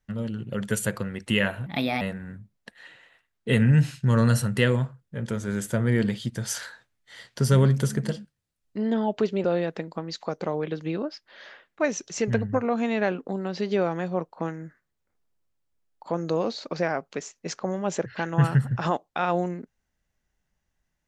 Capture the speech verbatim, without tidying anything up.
¿no? Él ahorita está con mi tía Allá. en, en Morona, Santiago, entonces está medio lejitos. ¿Tus abuelitos qué Mm, tal? No, pues mi todavía tengo a mis cuatro abuelos vivos. Pues siento que por Mm, lo general uno se lleva mejor con, con dos, o sea, pues es como más cercano a, a, a un,